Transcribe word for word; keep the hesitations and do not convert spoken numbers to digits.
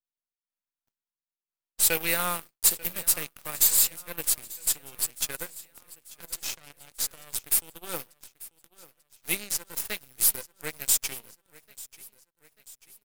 So we are to imitate Christ's humility towards each other and to shine like stars before the world. These are the things that bring us joy.